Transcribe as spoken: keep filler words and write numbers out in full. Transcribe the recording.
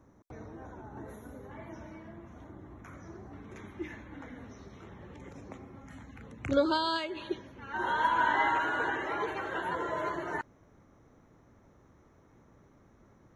Hello, hi. Hi.